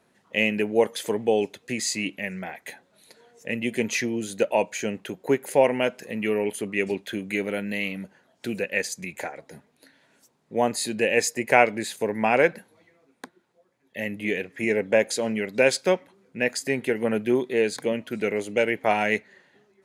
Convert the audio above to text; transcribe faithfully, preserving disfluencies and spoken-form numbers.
and it works for both P C and Mac. And you can choose the option to quick format, and you'll also be able to give it a name to the S D card. Once the S D card is formatted and you appear back on your desktop, next thing you're going to do is go into the Raspberry Pi